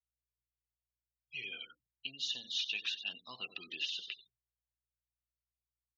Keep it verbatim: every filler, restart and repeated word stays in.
Here, incense sticks and other Buddhist supplies.